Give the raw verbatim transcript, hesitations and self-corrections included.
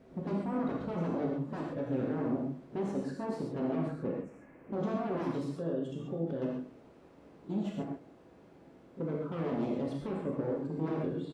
But they found it pleasantly the fact of their own, less exclusive than Elfquist, and generally disposed to hold out each one with a colony as preferable to the others.